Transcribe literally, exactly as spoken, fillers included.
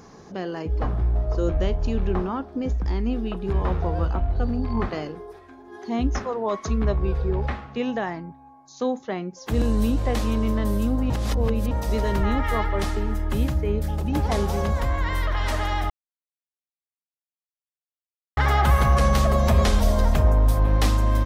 bell icon so that you do not miss any video of our upcoming hotel. Thanks for watching the video till the end. So friends, we'll meet again in a new video with a new property. Be safe, be healthy.